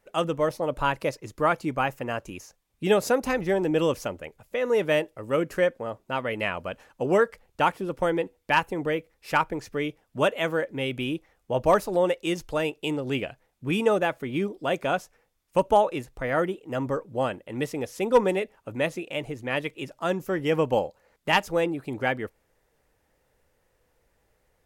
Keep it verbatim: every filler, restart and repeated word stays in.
of the Barcelona podcast is brought to you by Fanatiz. You know, sometimes you're in the middle of something, a family event, a road trip, well, not right now, but a work, doctor's appointment, bathroom break, shopping spree, whatever it may be, while Barcelona is playing in the Liga. We know that for you, like us, football is priority number one, and missing a single minute of Messi and his magic is unforgivable. That's when you can grab your